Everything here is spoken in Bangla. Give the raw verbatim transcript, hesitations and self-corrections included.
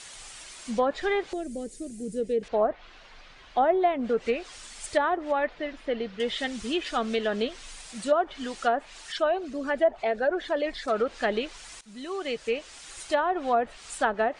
বছরের পর বছর গুজবের পর অরল্যান্ডোতে স্টার ওয়ার্সের সেলিব্রেশন ভি সম্মেলনে জর্জ লুকাস স্বয়ং দু হাজার এগারো সালের শরৎকালে ব্লু রেতে স্টার ওয়ার্স সাগার